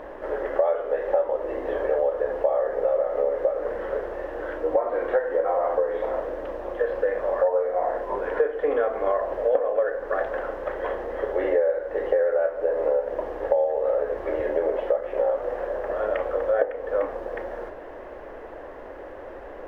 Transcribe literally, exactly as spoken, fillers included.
Surprise may come on these. We don't want them firing without our knowing about it. The ones in Turkey are not operational. Yes, they are. Oh, they are. Fifteen of them are on alert right now. If we uh, take care of that, then uh, Paul, uh, we need a new instruction out. Right, I'll go back and tell them.